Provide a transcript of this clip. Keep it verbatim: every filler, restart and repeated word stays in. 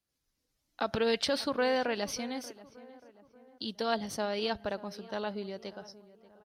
Aprovechó su red de relaciones y todas las abadías para consultar las bibliotecas.